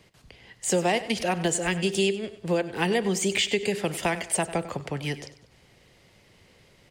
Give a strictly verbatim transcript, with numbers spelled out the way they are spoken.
Soweit nicht anders angegeben, wurden alle Musikstücke von Frank Zappa komponiert.